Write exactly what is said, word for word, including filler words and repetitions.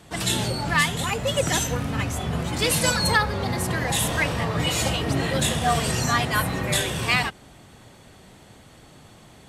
Right? Well, I think it does work nicely, don't you? Just don't tell the Minister of Spring that we're going to change the look of knowing he might not be very happy.